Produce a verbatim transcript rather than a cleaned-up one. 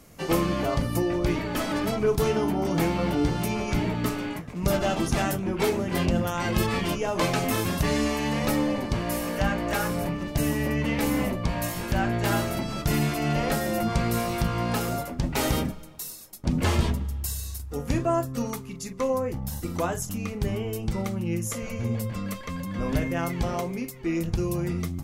Nunca foi, o meu boi não morreu, não morri. Manda buscar o meu boi maninha lá no Piauí. Ouvi batuque de boi e quase que nem conheci. Não leve a mal, me perdoe.